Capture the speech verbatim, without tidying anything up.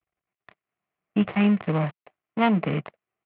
He came to us, landed,